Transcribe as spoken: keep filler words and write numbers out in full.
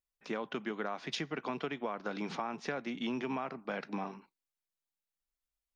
autobiografici per quanto riguarda l'infanzia di Ingmar Bergman.